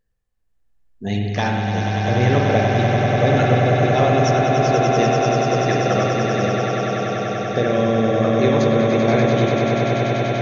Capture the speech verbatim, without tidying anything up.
Me encanta, todavía lo practico. Bueno, lo practicaba más antes, ahorita ya no, porque el trabajo me lleva. Pero íbamos a practicar aquí.